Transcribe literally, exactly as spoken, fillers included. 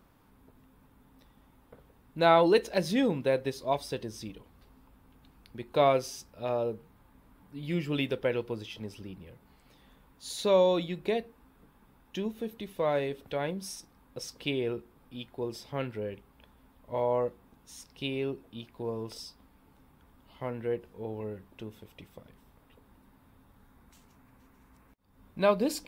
Now let's assume that this offset is zero, because uh, usually the pedal position is linear. So you get two fifty-five times a scale equals one hundred, or scale equals one hundred over two fifty-five. Now this